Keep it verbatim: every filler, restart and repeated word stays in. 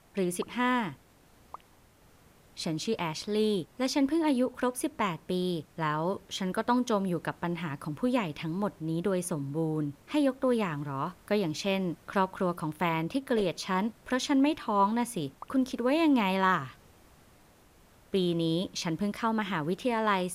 หรือสิบห้าฉันชื่อแอชลีย์และฉันเพิ่งอายุครบสิบแปดปีแล้วฉันก็ต้องจมอยู่กับปัญหาของผู้ใหญ่ทั้งหมดนี้โดยสมบูรณ์ให้ยกตัวอย่างหรอก็อย่างเช่นครอบครัวของแฟนที่เกลียดฉันเพราะฉันไม่ท้องนะสิคุณคิดว่ายังไงล่ะปีนี้ฉันเพิ่งเข้ามหาวิทยาลัย